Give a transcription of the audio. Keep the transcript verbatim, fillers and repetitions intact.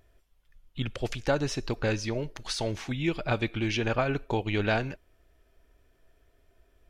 Il profita de cette occasion pour s'enfuir avec le général Coriolan.